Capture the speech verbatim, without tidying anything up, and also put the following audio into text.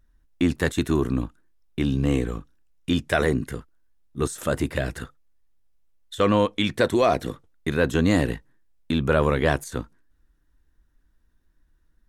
il taciturno, il nero, il talento, lo sfaticato. Sono il tatuato, il ragioniere, il bravo ragazzo,